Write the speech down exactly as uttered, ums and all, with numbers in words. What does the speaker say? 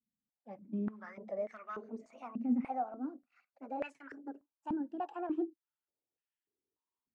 اتنين وبعدين تلاتة أربعة خمسة ستة، يعني كذا حاجة ورا بعض، فده لازم أخطط. زي ما قلت لك أنا بحب